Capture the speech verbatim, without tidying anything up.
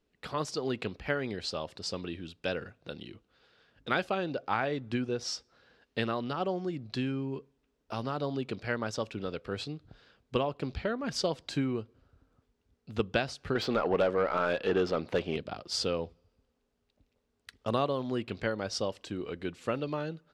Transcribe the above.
constantly comparing yourself to somebody who's better than you. And I find I do this, and I'll not only do, I'll not only compare myself to another person, but I'll compare myself to the best person at whatever I, it is I'm thinking about. So I'll not only compare myself to a good friend of mine,